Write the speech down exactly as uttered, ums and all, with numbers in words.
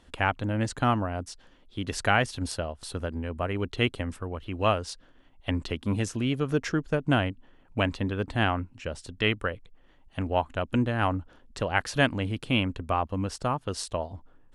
Captain and his comrades, he disguised himself so that nobody would take him for what he was, and taking his leave of the troop that night, went into the town just at daybreak, and walked up and down till accidentally he came to Baba Mustapha's stall,